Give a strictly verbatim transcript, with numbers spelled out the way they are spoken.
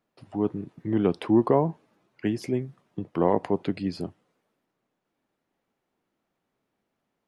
wurden Müller-Thurgau, Riesling und Blauer Portugieser.